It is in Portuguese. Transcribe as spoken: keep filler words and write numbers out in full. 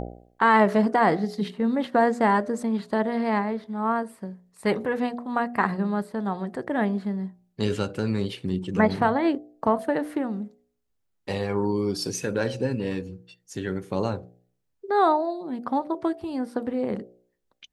Ah, é verdade. Esses filmes baseados em histórias reais, nossa, sempre vem com uma carga emocional muito grande, né? Exatamente, meio que dá Mas um. fala aí, qual foi o filme? É o Sociedade da Neve. Você já ouviu falar? Não, me conta um pouquinho sobre ele.